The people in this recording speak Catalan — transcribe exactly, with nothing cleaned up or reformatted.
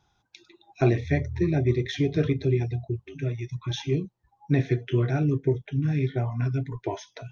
A l'efecte, la Direcció Territorial de Cultura i Educació n'efectuarà l'oportuna i raonada proposta.